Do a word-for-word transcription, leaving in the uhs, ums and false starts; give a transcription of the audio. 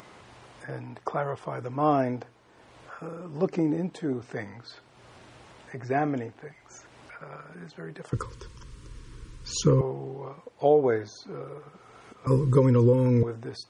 and clarify the mind, uh, looking into things, examining things, uh, is very difficult. So uh, always uh, going along with this